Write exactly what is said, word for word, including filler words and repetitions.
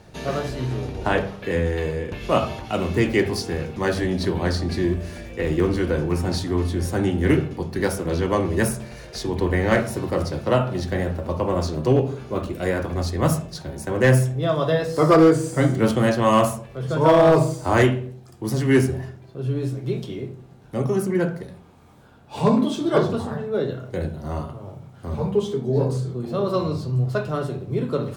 正しい情報。はい、えー、まああの定型として毎週日曜配信中、えー、よんじゅう代おじさん修行中さんにんによるポッドキャストラジオ番組です。仕事、恋愛、サブカルチャーから身近にあったバカ話などを和気あいあいと話しています。司会の佐山です。宮山です。タカです。はい、よろしくお願いします。よろしくお願いします。はい、お久しぶりですね。久しぶりですね。元気？何ヶ月ぶりだっけ？半年ぐらいじゃない？半年ぶりぐらいじゃない？ぐらいかな。半年ってごがつ。佐山さんのもうさっき話したけど見るからに